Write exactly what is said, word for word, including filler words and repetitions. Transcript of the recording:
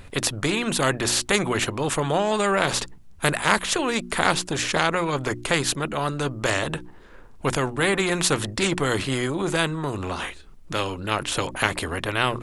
Its beams are distinguishable from all the rest, and actually cast the shadow of the casement on the bed with a radiance of deeper hue than moonlight, though not so accurate an outline.